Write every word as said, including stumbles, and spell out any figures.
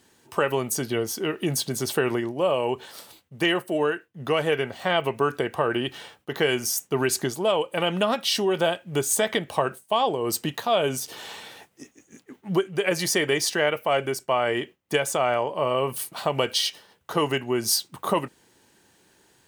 prevalence, you know, incidence is fairly low. Therefore, go ahead and have a birthday party because the risk is low. And I'm not sure that the second part follows because, as you say, they stratified this by decile of how much COVID was COVID